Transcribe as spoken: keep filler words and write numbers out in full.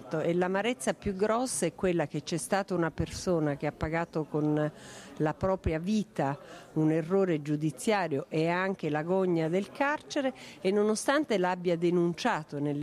E l'amarezza più grossa è quella che c'è stata una persona che ha pagato con la propria vita un errore giudiziario e anche l'agonia del carcere, e nonostante l'abbia denunciato nelle